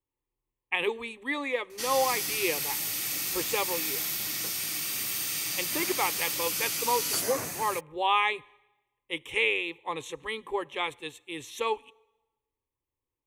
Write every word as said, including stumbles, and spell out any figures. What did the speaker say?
and who we really have no idea about for several years. And think about that, folks. That's the most important part of why a cave on a Supreme Court justice is so